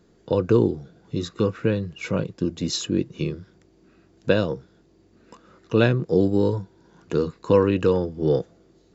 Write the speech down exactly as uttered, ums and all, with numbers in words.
although his girlfriend tried to dissuade him, Bell climbed over the corridor wall